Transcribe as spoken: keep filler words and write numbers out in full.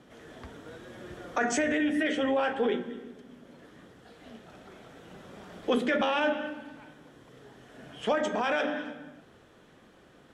अच्छे दिन से शुरुआत हुई, उसके बाद स्वच्छ भारत